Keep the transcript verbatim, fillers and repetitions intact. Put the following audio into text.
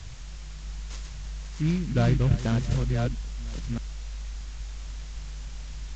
He died of cancer at